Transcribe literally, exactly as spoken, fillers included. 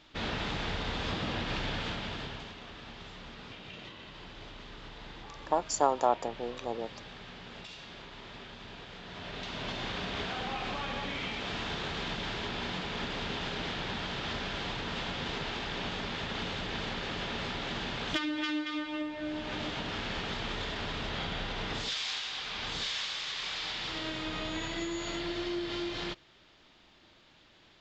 Как солдаты выглядят?